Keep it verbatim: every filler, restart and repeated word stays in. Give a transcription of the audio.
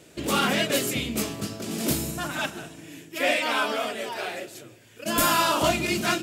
Guaje vecino, qué cabrón está hecho. Rajoy gritando.